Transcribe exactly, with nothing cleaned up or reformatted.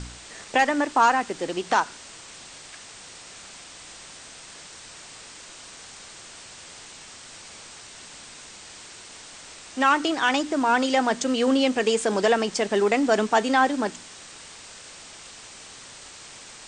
பிரதமர் பாராட்டு தெரிவித்தார். நாட்டின் அனைத்து மாநில மற்றும் யூனியன் பிரதேச முதலமைச்சர்களுடன் வரும் பதினாறு